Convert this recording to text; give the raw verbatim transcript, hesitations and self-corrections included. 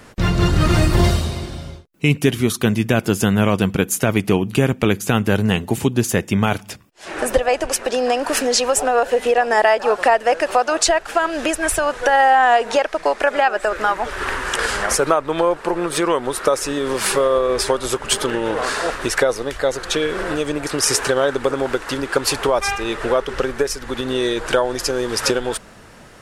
Интервю с кандидата за народен представител от ГЕРБ Александър Ненков от десети март. Здравейте, господин Ненков, наживо сме в ефира на Радио К две. Какво да очаквам бизнеса от ГЕРБ, ако управлявате отново? С една дума прогнозируемост. Аз и в а, своето заключително изказване казах, че ние винаги сме се стремяли да бъдем обективни към ситуацията. И когато преди десет години трябва наистина да инвестираме